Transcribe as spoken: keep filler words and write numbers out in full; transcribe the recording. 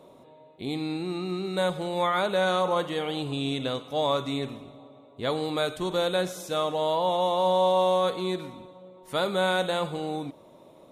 إنه على رجعه لقادر يوم تبلى السرائر فما له